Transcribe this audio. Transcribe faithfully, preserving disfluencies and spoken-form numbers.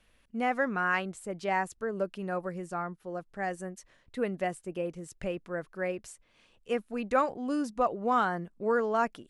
"Never mind," said Jasper, looking over his armful of presents to investigate his paper of grapes. "If we don't lose but one, we're lucky.